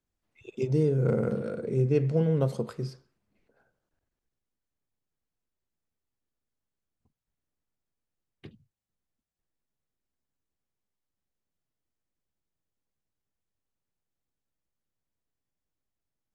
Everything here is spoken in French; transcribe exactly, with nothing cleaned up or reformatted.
et aider, euh, et aider bon nombre d'entreprises.